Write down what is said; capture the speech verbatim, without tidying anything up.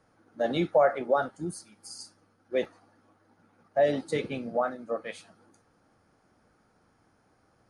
The new party won two seats, with Hale taking one in rotation.